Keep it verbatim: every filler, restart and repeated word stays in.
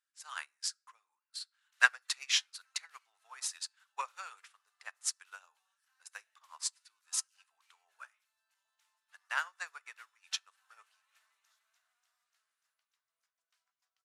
Sighs, groans, lamentations, and terrible voices were heard from the depths below as they passed through this evil doorway. And now they were in a region of murky.